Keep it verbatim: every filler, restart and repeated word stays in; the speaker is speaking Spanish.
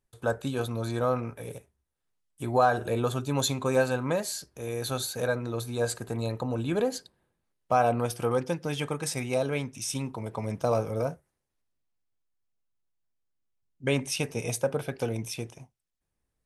platillos. Nos dieron eh, igual en los últimos cinco días del mes, eh, esos eran los días que tenían como libres para nuestro evento, entonces yo creo que sería el veinticinco, me comentabas, ¿verdad? Veintisiete, está perfecto el veintisiete.